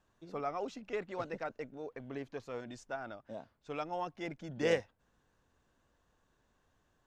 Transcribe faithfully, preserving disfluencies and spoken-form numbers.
Zolang als je een keertje, want ik, had, ik, ik bleef tussen hun die staan. Ja. Zolang we een keertje de.